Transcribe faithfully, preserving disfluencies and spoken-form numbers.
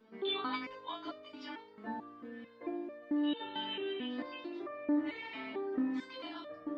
あなた分かってるじゃん。